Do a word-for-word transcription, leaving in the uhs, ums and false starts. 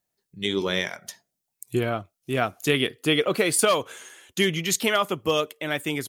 new land. Yeah. Yeah. Dig it. Dig it. Okay. So dude, you just came out with a book and I think it's